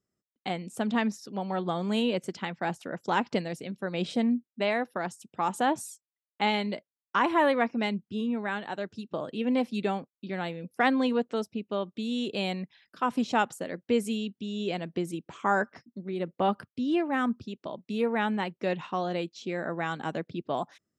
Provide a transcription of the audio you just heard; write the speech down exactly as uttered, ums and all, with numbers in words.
And sometimes when we're lonely, it's a time for us to reflect, and there's information there for us to process. And I highly recommend being around other people, even if you don't, you're not even friendly with those people. Be in coffee shops that are busy, be in a busy park, read a book, be around people, be around that good holiday cheer around other people.